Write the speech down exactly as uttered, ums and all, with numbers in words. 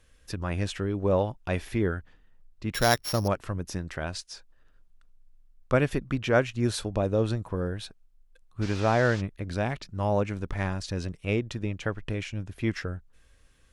My history will, I fear, detract somewhat from its interests. But if it be judged useful by those inquirers who desire an exact knowledge of the past as an aid to the interpretation of the future,